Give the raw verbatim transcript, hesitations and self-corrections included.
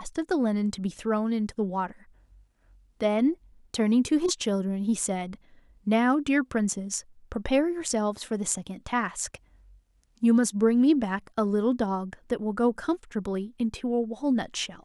last of the linen to be thrown into the water. Then, turning to his children, he said, "Now, dear princes, prepare yourselves for the second task. You must bring me back a little dog that will go comfortably into a walnut shell.